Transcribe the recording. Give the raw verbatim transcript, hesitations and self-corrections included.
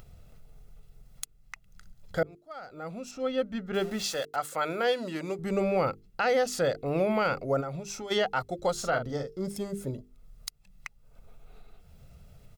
Kankwa na husuo ye bibire bi hye afannan mienu binom a ayese nwoma a wona husuo ye akokosrade mfimfini.